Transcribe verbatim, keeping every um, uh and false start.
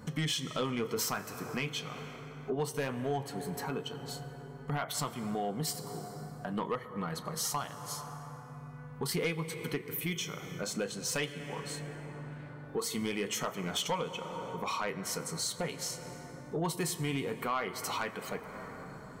Distribution only of the scientific nature, or was there more to his intelligence, perhaps something more mystical and not recognized by science? Was he able to predict the future, as legends say he was? Was he merely a travelling astrologer with a heightened sense of space, or was this merely a guise to hide the fact